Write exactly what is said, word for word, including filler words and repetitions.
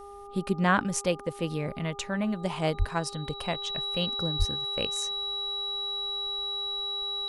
He could not mistake the figure, and a turning of the head caused him to catch a faint glimpse of the face.